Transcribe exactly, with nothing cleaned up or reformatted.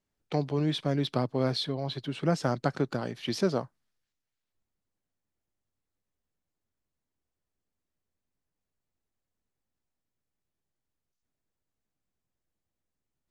ton bonus-malus par rapport à l'assurance et tout cela, ça impacte le tarif. Tu sais ça?